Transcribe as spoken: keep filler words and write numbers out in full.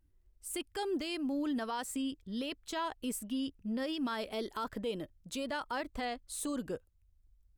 सिक्किम दे मूल नवासी लेप्चा इसगी नई माए एल आखदे न, जेह्‌दा अर्थ ऐ सुर्ग।